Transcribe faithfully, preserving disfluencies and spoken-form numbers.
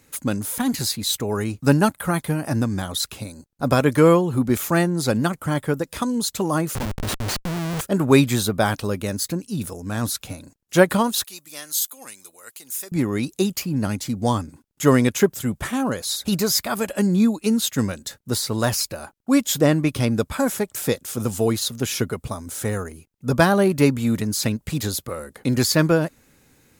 fantasy story, The Nutcracker and the Mouse King, about a girl who befriends a nutcracker that comes to life on Christmas Eve and wages a battle against an evil Mouse King. Tchaikovsky began scoring the work in February eighteen ninety-one. During a trip through Paris, he discovered a new instrument, the celesta, which then became the perfect fit for the voice of the Sugar Plum Fairy. The ballet debuted in Saint Petersburg in December